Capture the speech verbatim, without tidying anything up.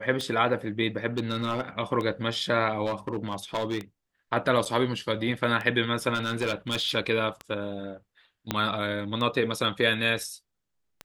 بحبش القعدة في البيت، بحب ان انا اخرج اتمشى او اخرج مع اصحابي. حتى لو اصحابي مش فاضيين فانا احب مثلا انزل اتمشى كده في م- مناطق مثلا فيها ناس.